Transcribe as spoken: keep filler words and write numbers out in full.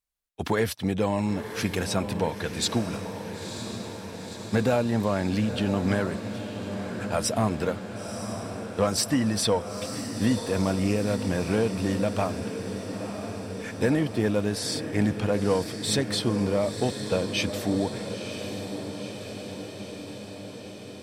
och på eftermiddagen skickades han tillbaka till skolan. Medaljen var en Legion of Merit, hans andra. Det var en stilig sak, vitemaljerad med röd-lila band. Den utdelades enligt paragraf sexhundraåtta tjugotvå